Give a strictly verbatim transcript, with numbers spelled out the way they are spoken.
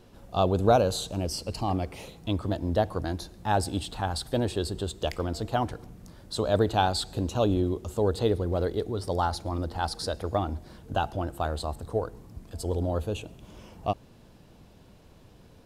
Uh, with Redis and its atomic increment and decrement, as each task finishes, it just decrements a counter. So every task can tell you authoritatively whether it was the last one in the task set to run. At that point, it fires off the court. It's a little more efficient.